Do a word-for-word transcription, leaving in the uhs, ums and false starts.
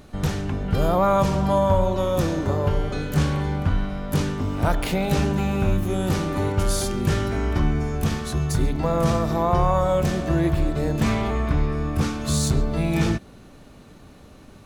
Now I'm all alone, I can't even get to sleep. So take my heart and break it in.